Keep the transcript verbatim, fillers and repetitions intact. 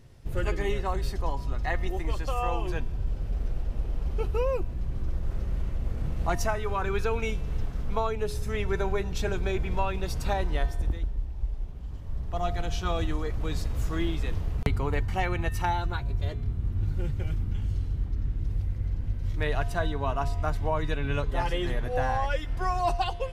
Look at these icicles, look, everything's just frozen. I tell you what, it was only minus three with a wind chill of maybe minus ten yesterday. But I gotta show you, it was freezing. There you go, they're ploughing the tarmac again. Mate, I tell you what, that's that's wider than it looked that yesterday in the day. That is wide, bro!